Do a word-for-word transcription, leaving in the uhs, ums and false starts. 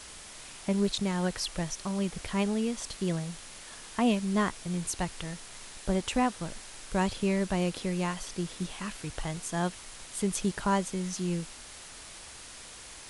and which now expressed only the kindliest feeling. I am not an inspector, but a traveler, brought here by a curiosity he half repents of, since he causes you